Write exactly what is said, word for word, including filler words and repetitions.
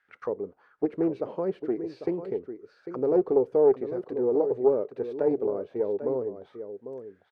problem, which means the high street is sinking, and the local authorities have to do a lot of work to stabilise the old mines.